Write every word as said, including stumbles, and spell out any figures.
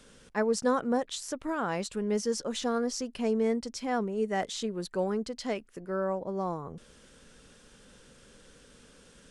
I was not much surprised when Missus O'Shaughnessy came in to tell me that she was going to take the girl along.